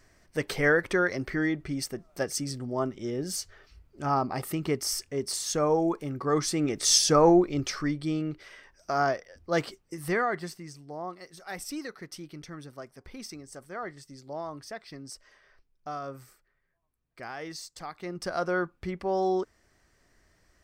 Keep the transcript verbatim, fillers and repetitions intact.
the character and period piece that, that season one is. Um, I think it's it's so engrossing. It's so intriguing. Uh, like there are just these long. I see the critique in terms of like the pacing and stuff. There are just these long sections of guys talking to other people.